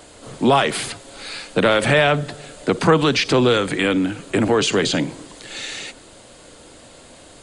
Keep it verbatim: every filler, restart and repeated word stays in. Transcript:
life that I've had the privilege to live in in horse racing.